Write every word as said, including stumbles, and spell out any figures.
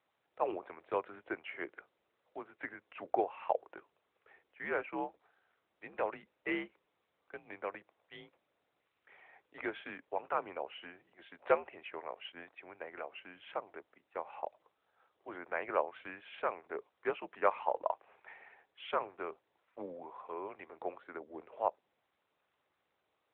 但我怎么知道这是正确的，或者这个足够好的？举例来说，领导力 A 跟领导力 B， 一个是王大明老师，一个是张田雄老师，请问哪一个老师上的比较好？或者哪一个老师上的，不要说比较好啦，上的符合你们公司的文化？